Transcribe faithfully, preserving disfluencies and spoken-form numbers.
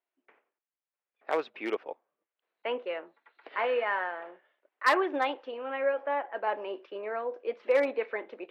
That was beautiful. Thank you. I uh, I was nineteen when I wrote that, about an eighteen-year-old. It's very different to be